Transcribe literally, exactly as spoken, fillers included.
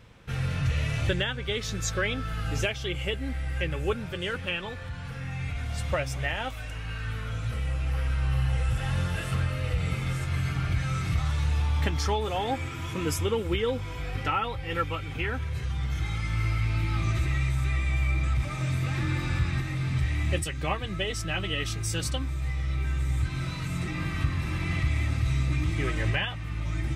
The navigation screen is actually hidden in the wooden veneer panel. Just press nav. Control it all from this little wheel, dial, enter button here. It's a Garmin-based navigation system. You and your map.